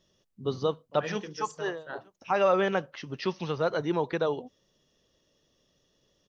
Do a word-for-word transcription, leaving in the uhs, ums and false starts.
بالظبط. طب شوف، ممكن شفت تستوعب فعلا. شفت حاجه بقى، بما انك بتشوف مسلسلات قديمه وكده و...